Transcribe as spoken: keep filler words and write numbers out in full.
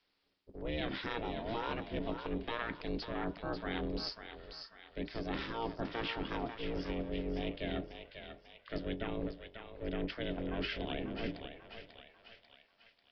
We have had a lot of people come back into our programs because of how professional, how easy we make it, because we don't, we don't treat it emotionally.